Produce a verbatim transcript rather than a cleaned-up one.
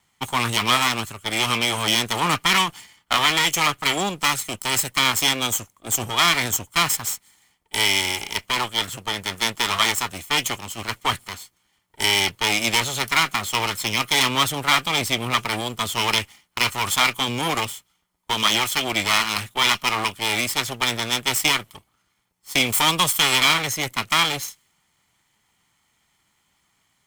con las llamadas de nuestros queridos amigos oyentes. Bueno, espero haberle hecho las preguntas que ustedes están haciendo en sus, en sus hogares, en sus casas. Eh, espero que el superintendente los haya satisfecho con sus respuestas. Eh, y de eso se trata. Sobre el señor que llamó hace un rato, le hicimos la pregunta sobre reforzar con muros, con mayor seguridad en las escuelas, pero lo que dice el superintendente es cierto. Sin fondos federales y estatales,